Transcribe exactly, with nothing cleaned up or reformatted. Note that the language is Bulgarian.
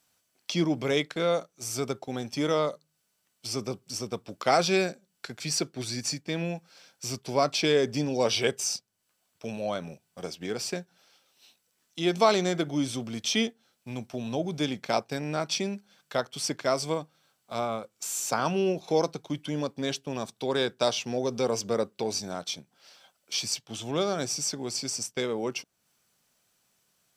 Киро Брейка, за да коментира, за да, за да покаже какви са позициите му за това, че е един лъжец, по-моему, разбира се. И едва ли не да го изобличи, но по много деликатен начин, както се казва, а, само хората, които имат нещо на втория етаж, могат да разберат този начин. Ще си позволя да не се съглася с тебе, Лъчо.